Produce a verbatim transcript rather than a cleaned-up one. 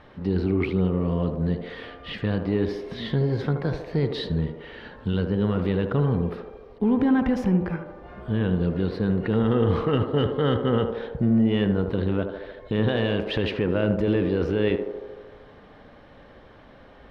Jest różnorodny, świat jest, świat jest fantastyczny, dlatego ma wiele kolorów. Ulubiona piosenka? Jaka piosenka? Nie, no to chyba, ja prześpiewałem tyle piosenek.